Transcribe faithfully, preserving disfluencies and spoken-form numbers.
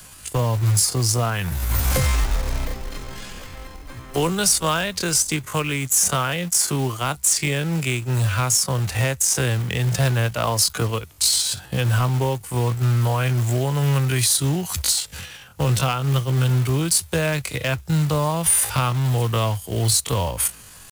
worden zu sein. Bundesweit ist die Polizei zu Razzien gegen Hass und Hetze im Internet ausgerückt. In Hamburg wurden neun Wohnungen durchsucht, unter anderem in Dulsberg, Eppendorf, Hamm oder auch Oostdorf.